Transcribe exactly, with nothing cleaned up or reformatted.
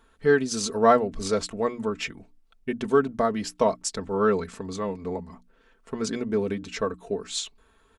Herodes' arrival possessed one virtue. It diverted Bobby's thoughts temporarily from his own dilemma, from his inability to chart a course.